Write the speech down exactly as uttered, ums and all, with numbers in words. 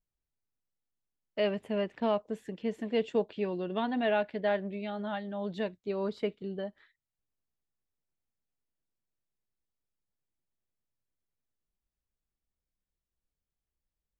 Evet evet, haklısın, kesinlikle çok iyi olurdu. Ben de merak ederdim dünyanın hali ne olacak diye o şekilde.